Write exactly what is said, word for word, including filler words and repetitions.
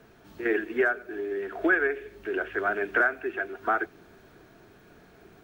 El día eh, jueves de la semana entrante, ya en los marcos